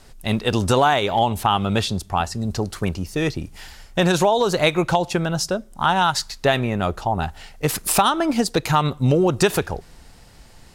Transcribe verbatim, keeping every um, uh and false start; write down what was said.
and it'll delay on-farm emissions pricing until twenty thirty. In his role as Agriculture Minister, I asked Damien O'Connor if farming has become more difficult